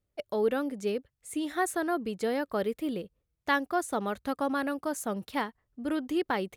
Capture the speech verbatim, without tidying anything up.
ଔରଙ୍ଗଜେବ୍ ସିଂହାସନ ବିଜୟ କରିଥିଲେ, ତାଙ୍କ ସମର୍ଥକମାନଙ୍କ ସଂଖ୍ୟା ବୃଦ୍ଧି ପାଇଥିଲା ।